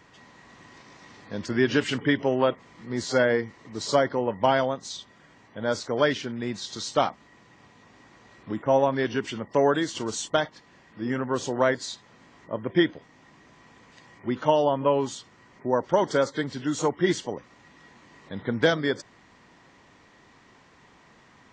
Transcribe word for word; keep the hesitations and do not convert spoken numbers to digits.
And to the Egyptian people, let me say, the cycle of violence and escalation needs to stop. We call on the Egyptian authorities to respect the universal rights of the people. We call on those who are protesting to do so peacefully and condemn the